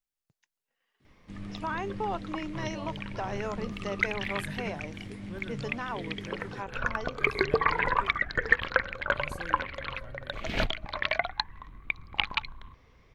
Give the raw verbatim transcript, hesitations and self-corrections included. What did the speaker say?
Tra'n bod ni'n aelodau o'r Undeb Ewropeaidd, bydd y nawdd yn parhau.